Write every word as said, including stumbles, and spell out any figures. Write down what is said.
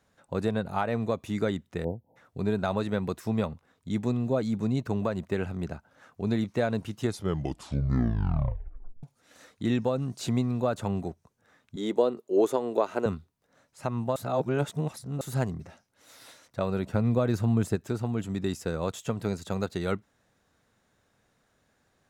어제는 알엠과 B가 입대, 오늘은 나머지 멤버 두 명, 이분과 이분이 동반 입대를 합니다. 오늘 입대하는 비티에스 멤버 두 명. 일 번 지민과 정국, 이 번 오성과 한음, 삼 번 싸우글 수산입니다. 자, 오늘은 견과리 선물 세트 선물 준비되어 있어요. 추첨 통해서 정답자 십